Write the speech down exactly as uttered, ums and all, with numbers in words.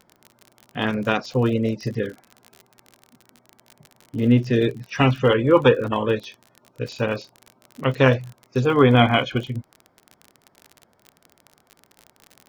and that's all you need to do. You need to transfer your bit of knowledge that says, okay, does everybody know how it's switching?